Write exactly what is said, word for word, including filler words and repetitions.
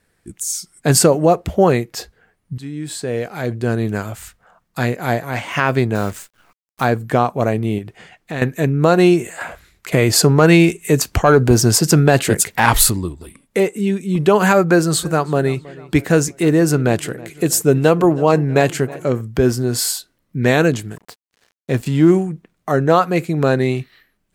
It's and so at what point do you say, I've done enough? I, I, I have enough. I've got what I need. And and money, okay, so money, it's part of business. It's a metric. It's absolutely. It, you, you don't have a business without money because it is a metric. It's the number one metric of business management. If you are not making money,